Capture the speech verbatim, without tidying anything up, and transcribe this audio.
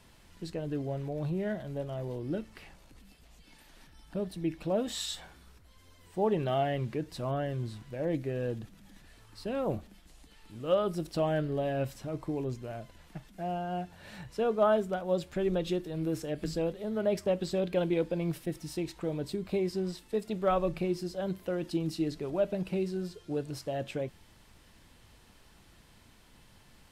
Just gonna do one more here, and then I will look. Hope to be close. forty-nine, good times, very good. So, loads of time left, how cool is that? So guys, that was pretty much it in this episode. In the next episode, gonna be opening fifty-six Chroma two cases, fifty Bravo cases, and thirteen C S G O weapon cases with the Stat Trek.